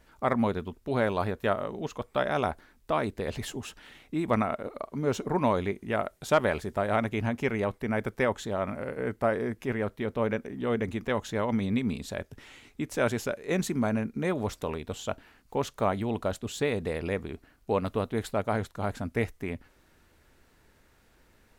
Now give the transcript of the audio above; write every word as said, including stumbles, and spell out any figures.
armoitetut puheenlahjat ja usko tai älä, taiteellisuus. Iivana myös runoili ja sävelsi, tai ainakin hän kirjautti näitä teoksiaan, tai kirjautti jo toiden, joidenkin teoksia omiin nimiinsä. Että itse asiassa ensimmäinen Neuvostoliitossa koskaan julkaistu C D-levy vuonna tuhatyhdeksänsataakahdeksankymmentäkahdeksan tehtiin